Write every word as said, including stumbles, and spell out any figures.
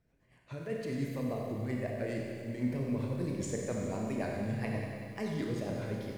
ꯍꯟꯗꯛ ꯆꯍꯤ ꯐꯝꯕꯥꯛ ꯀꯨꯝꯍꯩꯗ ꯑꯩ ꯅꯤꯡꯊꯧ ꯃꯍꯥꯕꯂꯤꯒꯤ ꯁꯛꯇꯝ ꯂꯥꯡꯕ ꯌꯥꯒꯅꯤ ꯍꯥꯏꯅ ꯑꯩꯒꯤ ꯑꯣꯖꯥꯅ ꯍꯥꯏꯈꯤ꯫